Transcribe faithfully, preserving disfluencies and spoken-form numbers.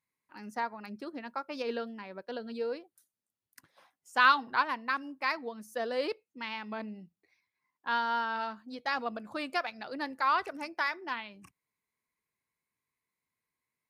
Đằng sau còn đằng trước thì nó có cái dây lưng này và cái lưng ở dưới. Xong, đó là năm cái quần slip mà mình uh, gì ta mà mình khuyên các bạn nữ nên có trong tháng tám này.